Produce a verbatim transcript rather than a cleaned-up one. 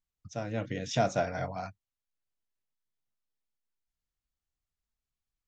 再让别人下载来玩。